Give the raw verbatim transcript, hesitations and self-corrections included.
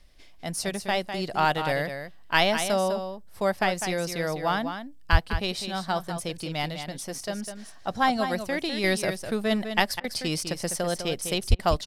and Certified, Certified Lead Auditor, Auditor I S O four five zero zero one, Occupational Health and Safety, Safety Management, Management Systems, applying, applying over thirty years of proven expertise to facilitate safety culture